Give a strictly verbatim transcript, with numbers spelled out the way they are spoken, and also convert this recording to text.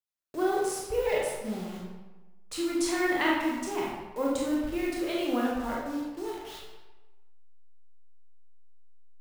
Will spirits, then, to return after death, or to appear to anyone apart from